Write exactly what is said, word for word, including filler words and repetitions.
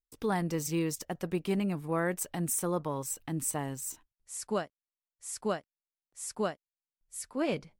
Blend is used at the beginning of words and syllables and says squat, squat, squat, squid.